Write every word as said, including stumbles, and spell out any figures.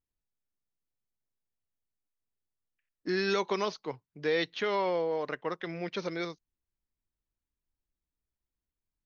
Lo conozco. De hecho, recuerdo que muchos amigos,